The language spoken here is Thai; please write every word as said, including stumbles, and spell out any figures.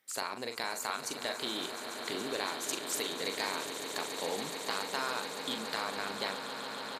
สามนาฬิกาสามสิบนาทีถึงเวลาสิบสี่นาฬิกากับผมตาต้าอินตานามยัง